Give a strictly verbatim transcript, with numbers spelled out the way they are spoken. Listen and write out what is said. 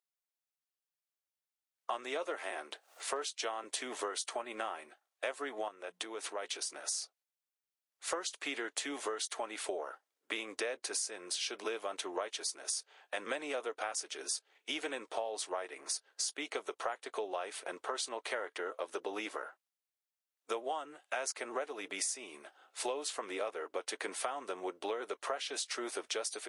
On the other hand, First John two verse twenty-nine, every one that doeth righteousness. First Peter two verse twenty-four, being dead to sins should live unto righteousness, and many other passages, even in Paul's writings, speak of the practical life and personal character of the believer. The one, as can readily be seen, flows from the other, but to confound them would blur the precious truth of justification.